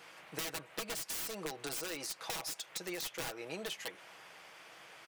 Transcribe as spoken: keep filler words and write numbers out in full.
They're the biggest single disease cost to the Australian industry.